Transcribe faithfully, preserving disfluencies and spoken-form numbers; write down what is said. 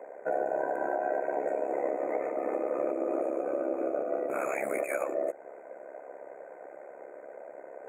Oh, here we go.